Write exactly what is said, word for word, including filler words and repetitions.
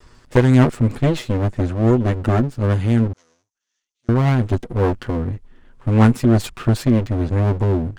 Setting out from Clichy with his worldly goods on a hand, he arrived at the oratory, from whence he was to proceed to his new abode.